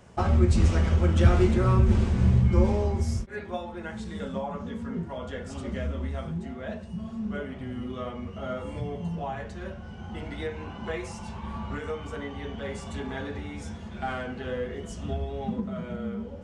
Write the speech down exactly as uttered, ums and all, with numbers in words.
which is like a Punjabi drum, dolls. We're involved in actually a lot of different projects together. We have a duet where we do um, uh, more quieter Indian-based rhythms and Indian-based melodies, and uh, it's more uh,